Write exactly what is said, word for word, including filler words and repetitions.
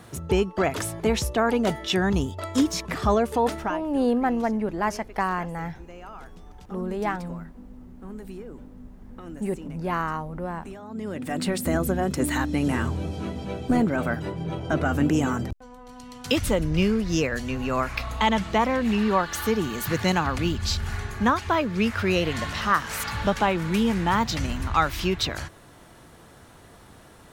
Big bricks. They're starting a journey. Each colorful pride. พรุ่งนี้มันวันหยุดราชการนะรู้หรือยังหยุดยาวด้วย The all new adventure sales event is happening now. Land Rover, above and beyond. It's a new year, New York, and a better New York City is within our reach. Not by recreating the past, but by reimagining our future.